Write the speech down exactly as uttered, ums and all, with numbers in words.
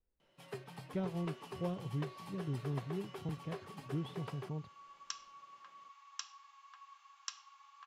quarante-trois rue Sire de Joinville, trente-quatre, deux cent cinquante